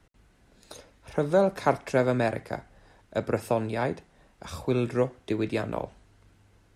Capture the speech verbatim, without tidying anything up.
Rhyfel cartref America, y Brythoniaid, a chwyldro diwydiannol.